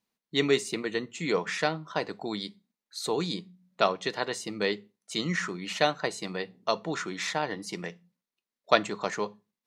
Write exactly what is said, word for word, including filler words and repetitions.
因为行为人具有伤害的故意，所以导致他的行为仅属于伤害行为，而不属于杀人行为。换句话说，